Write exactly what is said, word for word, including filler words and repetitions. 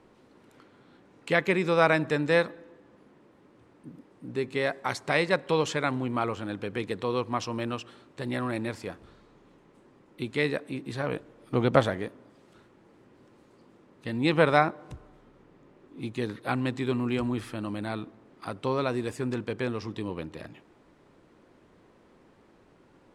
que ha querido dar a entender de que hasta ella todos eran muy malos en el P P y que todos más o menos tenían una inercia. Y que ella, y, y sabe, lo que pasa que, que ni es verdad y que han metido en un lío muy fenomenal a toda la dirección del P P en los últimos veinte años.